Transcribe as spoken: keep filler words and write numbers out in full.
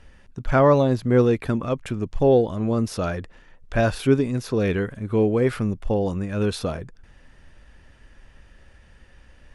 The power lines merely come up to the pole on one side, pass through the insulator, and go away from the pole on the other side.